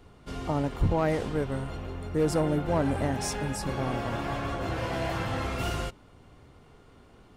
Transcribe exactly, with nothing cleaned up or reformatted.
On a quiet river, there's only one S in survival.